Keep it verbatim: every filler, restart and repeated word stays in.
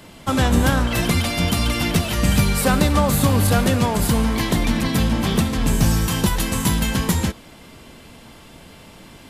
Senin olsun, senin olsun.